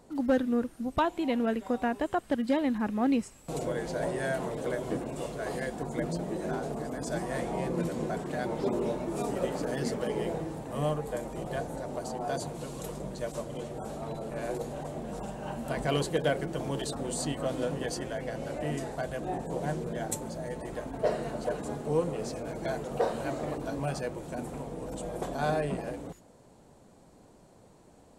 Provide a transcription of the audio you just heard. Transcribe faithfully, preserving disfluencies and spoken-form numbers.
gubernur, bupati, dan wali kota tetap terjalin harmonis. Boleh saya mengklaim saya itu klaim sepihak, karena saya ingin menempatkan diri saya sebagai gubernur dan tidak kapasitas untuk mendukung siapapun. Ya. Nah, kalau sekedar ketemu diskusi konsul ya silakan, tapi pada dukungan ya saya tidak siapapun ya silakan. Yang pertama saya bukan pengurus partai. Ya.